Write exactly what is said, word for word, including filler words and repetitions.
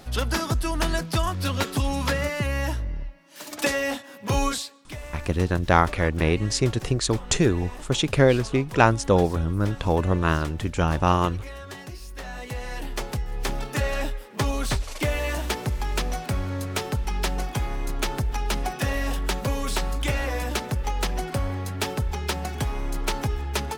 Je rêve de retourner le temps, te retrouver. Tes bouches. Agate and dark-haired maiden seemed to think so too, for she carelessly glanced over him and told her man to drive on.